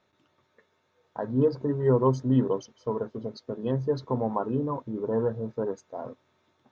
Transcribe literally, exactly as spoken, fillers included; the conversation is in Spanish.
Allí escribió dos libros sobre sus experiencias como marino y breve jefe de Estado.